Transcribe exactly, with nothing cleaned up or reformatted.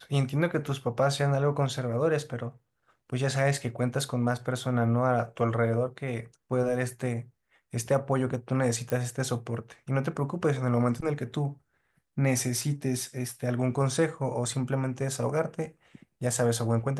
Y entiendo que tus papás sean algo conservadores, pero pues ya sabes que cuentas con más personas, ¿no? A tu alrededor que puede dar este, este apoyo que tú necesitas, este soporte. Y no te preocupes en el momento en el que tú necesites este, algún consejo o simplemente desahogarte, ya sabes a buen cuenta